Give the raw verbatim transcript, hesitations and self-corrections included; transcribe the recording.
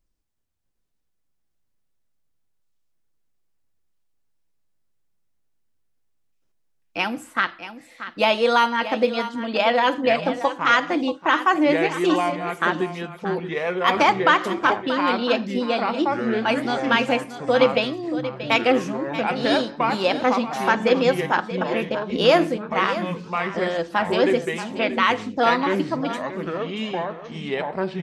É um saco. É um saco. E aí lá na E aí academia lá de na mulheres, academia as de mulheres É estão um mulheres, elas focadas estão ali para focadas fazer ali E aí lá exercício, na sabe? academia de Tipo, mulheres, as até mulheres bate um estão papinho ali, focadas aqui ali e pra ali, fazer mas, não, mas a exercício, instrutora é sabe? bem pega junto Até ali e bate é um pra gente papinho fazer mesmo, ali pra, aqui pra e perder ali, peso e pra mas, mas a ah, fazer o exercício de exercício é bem verdade, então ela não pega fica muito junto difícil. ali e é pra gente